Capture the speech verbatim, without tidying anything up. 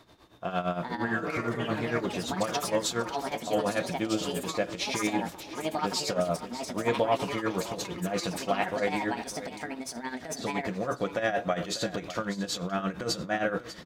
uh, rear curving here, which is much closer. All I have to do is I just have to shave this uh, rib off of here. We're supposed to be nice and flat right here. So we can work with that by just simply turning this around. It doesn't matter